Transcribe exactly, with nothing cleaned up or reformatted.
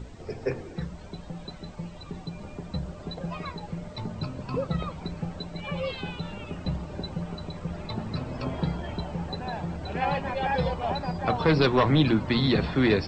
Après avoir mis le pays à feu et à